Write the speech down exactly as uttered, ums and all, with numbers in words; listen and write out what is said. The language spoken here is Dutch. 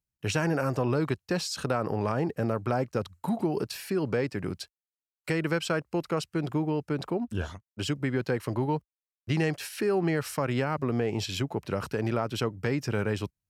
Er zijn een aantal leuke tests gedaan online en daar blijkt dat Google het veel beter doet. Ken je de website podcast punt google punt com? Ja. De zoekbibliotheek van Google. Die neemt veel meer variabelen mee in zijn zoekopdrachten en die laat dus ook betere resultaten